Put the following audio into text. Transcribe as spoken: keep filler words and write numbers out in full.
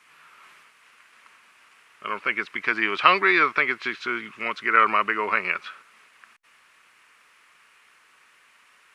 I don't think it's because he was hungry. I think it's just he wants to get out of my big old hands.